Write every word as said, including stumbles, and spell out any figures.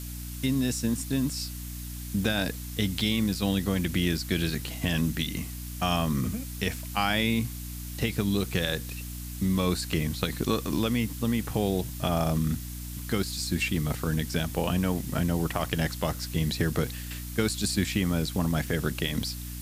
in this instance that a game is only going to be as good as it can be. Um, mm-hmm. If I take a look at most games, like l- let me let me pull um, Ghost of Tsushima for an example. I know I know we're talking Xbox games here, but Ghost of Tsushima is one of my favorite games.